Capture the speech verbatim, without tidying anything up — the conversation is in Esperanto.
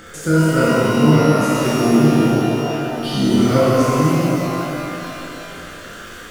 Estas la unuaj sekundo, kiu havas lin.